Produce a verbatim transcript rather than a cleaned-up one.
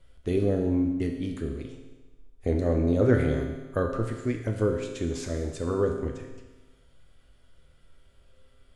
They learn it eagerly, and on the other hand, are perfectly averse to the science of arithmetic.